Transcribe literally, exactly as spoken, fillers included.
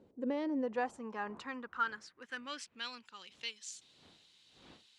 The man in the dressing gown turned upon us with a most melancholy face.